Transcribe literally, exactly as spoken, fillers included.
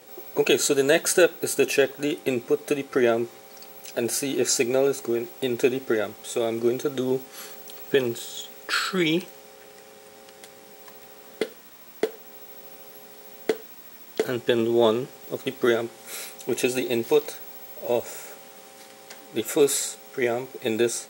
Okay, so the next step is to check the input to the preamp and see if signal is going into the preamp. So I'm going to do pins three and pin one of the preamp, which is the input of the first preamp in this